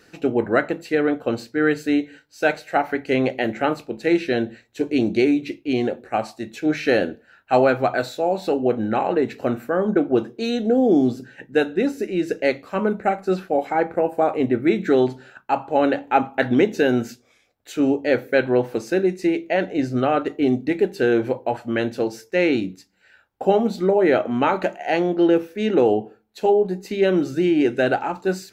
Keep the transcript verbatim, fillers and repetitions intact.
with racketeering, conspiracy, sex trafficking, and transportation to engage in prostitution. However, a source with knowledge confirmed with E! News that this is a common practice for high-profile individuals upon admittance to a federal facility and is not indicative of mental state. Combs' lawyer, Mark Anglifilo, told T M Z that after